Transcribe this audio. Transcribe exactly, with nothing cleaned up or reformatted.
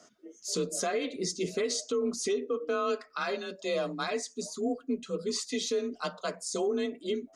Zurzeit ist die Festung Silberberg eine der meistbesuchten touristischen Attraktionen im